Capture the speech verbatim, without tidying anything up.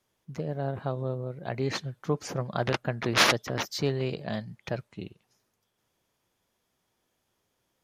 There are however additional troops from other countries such as Chile and Turkey.